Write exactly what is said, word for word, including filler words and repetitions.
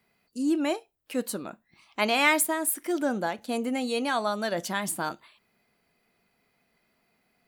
İyi mi, kötü mü? Yani eğer sen sıkıldığında kendine yeni alanlar açarsan,